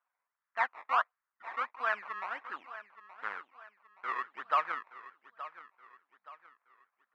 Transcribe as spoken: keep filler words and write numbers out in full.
That's what silkworms are like. It, it doesn't, it doesn't, it doesn't.